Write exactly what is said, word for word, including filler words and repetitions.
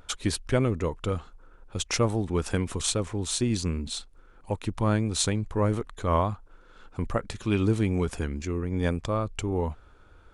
His piano doctor has travelled with him for several seasons, occupying the same private car and practically living with him during the entire tour.